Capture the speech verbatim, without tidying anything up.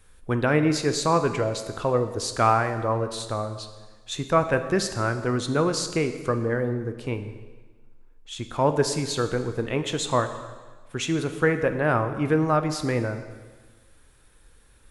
When Dionysia saw the dress, the color of the sky and all its stars, she thought that this time there was no escape from marrying the king. She called the sea serpent with an anxious heart, for she was afraid that now even Labismena